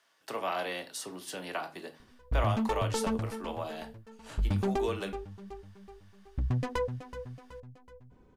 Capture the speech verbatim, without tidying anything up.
trovare soluzioni rapide. Però ancora oggi Stack Overflow è il Google